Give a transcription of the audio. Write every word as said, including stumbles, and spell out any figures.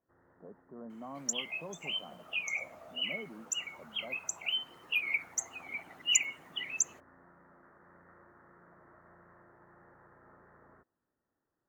That's during non-work social time. Maybe the best.